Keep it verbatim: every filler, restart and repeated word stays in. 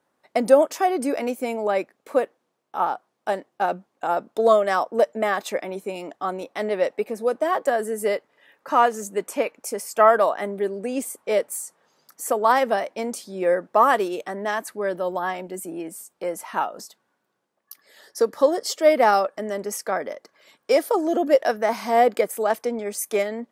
And don't try to do anything like put uh, an, a, a blown out lip match or anything on the end of it, because what that does is it causes the tick to startle and release its saliva into your body, and that's where the Lyme disease is housed. So pull it straight out and then discard it. If a little bit of the head gets left in your skin,